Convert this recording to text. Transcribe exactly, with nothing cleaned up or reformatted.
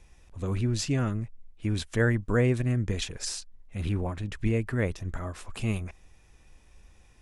Although he was young, he was very brave and ambitious, and he wanted to be a great and powerful king.